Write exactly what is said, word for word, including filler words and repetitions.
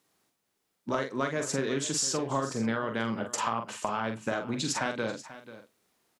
like like I said, it was just so hard to narrow down a top five that we just had to